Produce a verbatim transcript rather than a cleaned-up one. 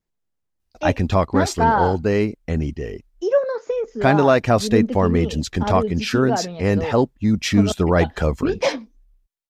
I can talk wrestling all day, any day. Kind of like how State Farm agents can talk insurance and help you choose the right coverage.